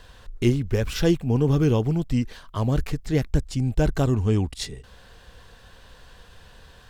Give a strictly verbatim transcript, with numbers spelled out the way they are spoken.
এই ব্যবসায়িক মনোভাবের অবনতি আমার ক্ষেত্রে একটা চিন্তার কারণ হয়ে উঠছে।